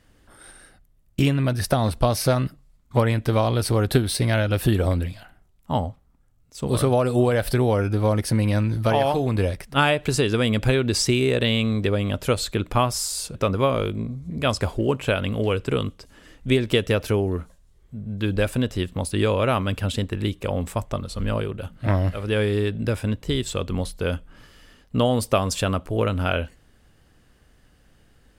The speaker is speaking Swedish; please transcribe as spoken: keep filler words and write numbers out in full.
In med distanspassen, var det intervaller så var det tusingar eller fyrahundringar. Ja. Så och så var det år efter år, det var liksom ingen variation ja. direkt. Nej, precis, det var ingen periodisering, det var inga tröskelpass, utan det var ganska hård träning året runt. Vilket jag tror du definitivt måste göra, men kanske inte lika omfattande som jag gjorde. Mm. För det är ju definitivt så att du måste någonstans känna på den här